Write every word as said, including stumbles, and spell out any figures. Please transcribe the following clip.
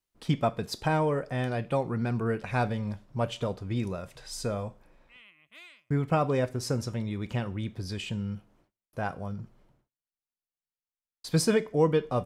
keep up its power, and I don't remember it having much Delta V left, so we would probably have to send something new. We can't reposition that one. Specific orbit of